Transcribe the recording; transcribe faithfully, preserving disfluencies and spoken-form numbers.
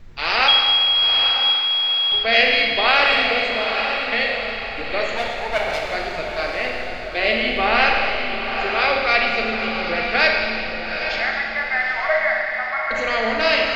आप पहली बार इस दस वर्ष में जो दस वर्ष होगा भाजपा की सत्ता में पहली बार चुनाव कार्य समिति की बैठक चुनाव होना है।